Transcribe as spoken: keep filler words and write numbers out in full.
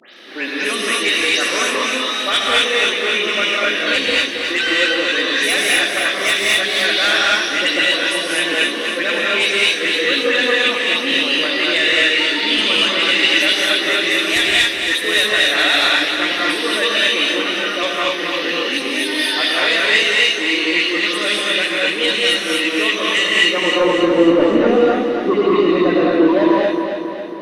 Presión de desarrollo bajo el turismo infantil desde potencial hasta escalada de la esperamos que el problema objetivo en materia de turismo, en materia de desarrollo se pueda trasladar a esta cultura de la economía a través de eso de las herramientas de digamos